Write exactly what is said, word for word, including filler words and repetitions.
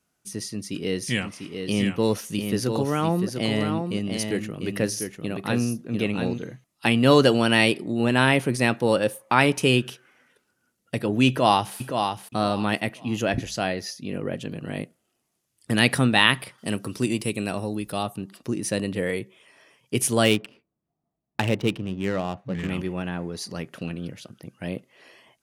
consistency is yeah. in yeah. both the in physical both realm the physical and realm in the spiritual realm, because spiritual, you know because, I'm, I'm you getting know, older. I'm, I know that when I when I for example, if I take like a week off, week off uh, my ex- usual exercise you know regimen, right, and I come back and I'm completely taken that whole week off and completely sedentary, it's like I had taken a year off, like yeah. maybe when I was like twenty or something, right?